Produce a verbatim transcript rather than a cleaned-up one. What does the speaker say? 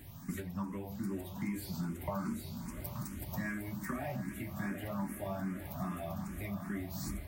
They come go through those pieces and parts. And we've tried to keep that general fund uh, increase